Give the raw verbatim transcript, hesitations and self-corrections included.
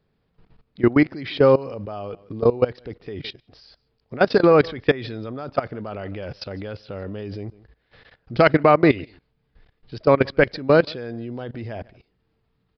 your weekly show about low expectations. When I say low expectations, I'm not talking about our guests. Our guests are amazing. I'm talking about me. Just don't expect too much and you might be happy.